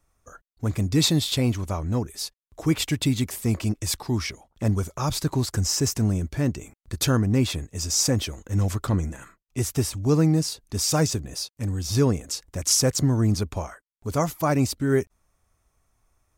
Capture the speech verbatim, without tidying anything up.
When conditions change without notice, quick strategic thinking is crucial. And with obstacles consistently impending, determination is essential in overcoming them. It's this willingness, decisiveness, and resilience that sets Marines apart. With our fighting spirit,